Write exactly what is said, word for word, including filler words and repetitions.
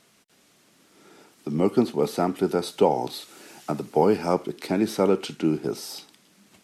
The Merkins were assembling their stalls, and the boy helped a candy seller to do his.